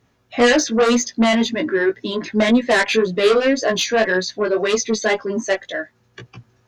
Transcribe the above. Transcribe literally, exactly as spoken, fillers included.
Harris Waste Management Group, Incorporated manufactures balers and shredders for the waste recycling sector.